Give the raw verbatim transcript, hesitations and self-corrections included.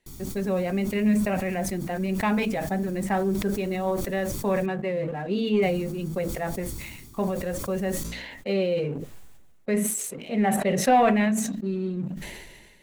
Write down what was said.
Pues obviamente nuestra relación también cambia, y ya cuando uno es adulto tiene otras formas de ver la vida y encuentra pues como otras cosas eh, pues en las personas, y